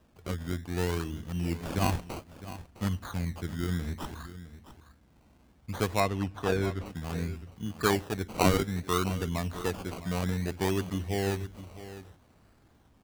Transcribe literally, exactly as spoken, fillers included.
of your glory and the exhausted imprint of your image. And so, Father, we pray this morning, we pray for the tired and burdened amongst us this morning, that they would behold